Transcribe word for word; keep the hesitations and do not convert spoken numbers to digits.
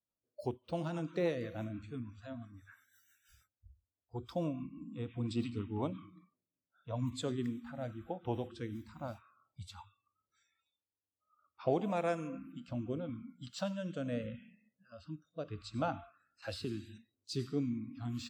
고통하는 때라는 표현을 사용합니다. 고통의 본질이 결국은 영적인 타락이고 도덕적인 타락이죠. 바울이 말한 이 경고는 이천 년 전에 선포가 됐지만 사실 지금 현실